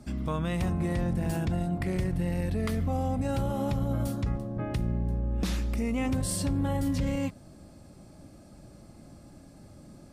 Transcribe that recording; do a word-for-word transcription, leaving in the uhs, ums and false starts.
봄의 향기를 담은 그대를 보며 그냥 웃음만 짓